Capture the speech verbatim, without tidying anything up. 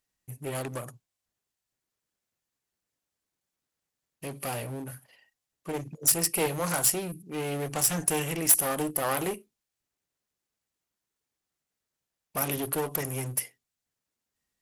de Álvaro. Epa, de una. Pues entonces quedemos así. Eh, me pasa entonces el listado ahorita, ¿vale? Vale, yo quedo pendiente.